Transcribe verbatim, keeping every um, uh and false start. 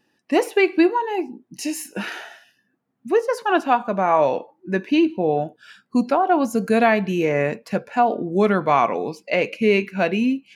This week, we want to just, we just want to talk about the people who thought it was a good idea to pelt water bottles at Kid Cudi